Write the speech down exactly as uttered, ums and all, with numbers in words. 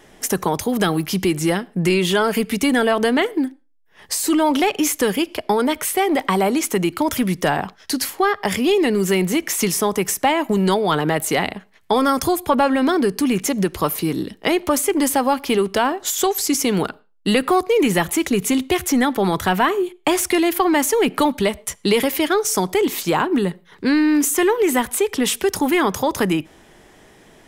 Ce qu'on trouve dans Wikipédia, des gens réputés dans leur domaine? Sous l'onglet « Historique », on accède à la liste des contributeurs. Toutefois, rien ne nous indique s'ils sont experts ou non en la matière. On en trouve probablement de tous les types de profils. Impossible de savoir qui est l'auteur, sauf si c'est moi. Le contenu des articles est-il pertinent pour mon travail? Est-ce que l'information est complète? Les références sont-elles fiables? Hum, selon les articles, je peux trouver entre autres des